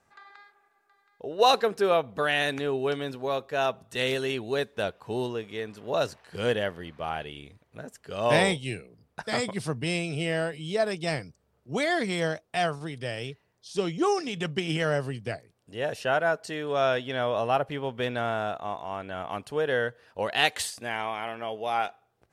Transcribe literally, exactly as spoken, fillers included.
Welcome to a brand new Women's World Cup Daily with the Cooligans. What's good, everybody? Let's go. Thank you. Thank you for being here yet again. We're here every day, so you need to be here every day. Yeah, shout out to, uh, you know, a lot of people have been uh, on uh, on Twitter or X now. I don't know what